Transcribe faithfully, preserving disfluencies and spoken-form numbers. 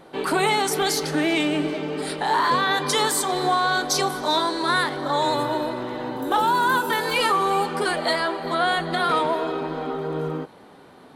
Christmas tree, I just want you for my own, more than you could ever know.